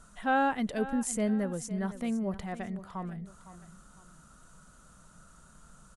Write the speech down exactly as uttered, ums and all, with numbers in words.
Her and open sin there was nothing whatever in common.